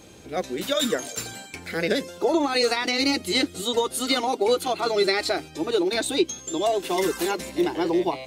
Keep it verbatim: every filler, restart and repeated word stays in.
跟硅胶一样，弹得很。锅洞那里燃点点地，如果直接拿锅炒，它容易燃起来。我们就弄点水，弄到瓢后，等下自己慢慢融化。